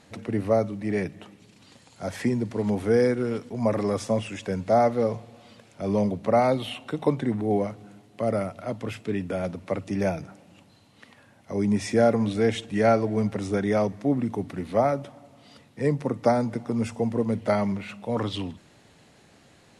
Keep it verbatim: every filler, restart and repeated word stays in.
do privado direto, a fim de promover uma relação sustentável a longo prazo que contribua para a prosperidade partilhada. Ao iniciarmos este diálogo empresarial público-privado, é importante que nos comprometamos com resultados.